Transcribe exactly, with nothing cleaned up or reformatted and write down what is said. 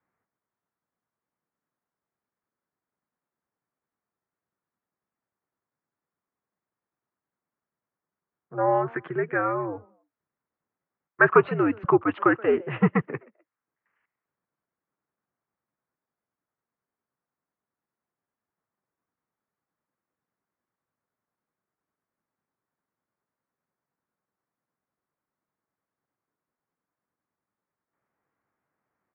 Nossa, que legal. Mas continue, desculpa, eu te cortei.